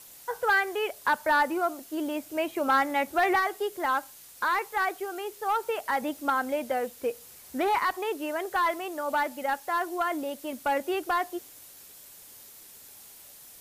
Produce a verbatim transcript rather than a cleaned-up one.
Most wanted अपराधियों की list में शुमार नटवरलाल के खिलाफ आठ राज्यों में सौ से अधिक मामले दर्ज थे। वह अपने जीवन काल में नौ बार गिरफ्तार हुआ, लेकिन पड़ती एक बार की